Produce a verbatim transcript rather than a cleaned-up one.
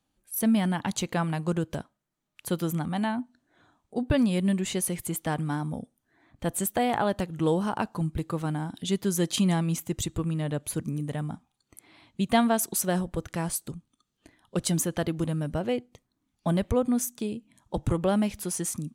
Jsem Jana a čekám na Godota. Co to znamená? Úplně jednoduše se chci stát mámou. Ta cesta je ale tak dlouhá a komplikovaná, že to začíná místy připomínat absurdní drama. Vítám vás u svého podcastu. O čem se tady budeme bavit? O neplodnosti, o problémech, co se s ní